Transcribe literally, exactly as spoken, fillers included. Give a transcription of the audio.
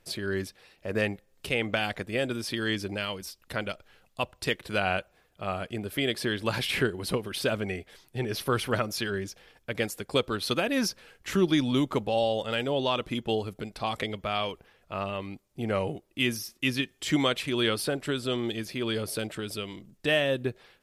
series, and then came back at the end of the series, and now it's kind of upticked that. Uh, in the Phoenix series last year, it was over seventy in his first round series against the Clippers. So that is truly Luka Ball. And I know a lot of people have been talking about, um, you know, is is it too much heliocentrism? Is heliocentrism dead?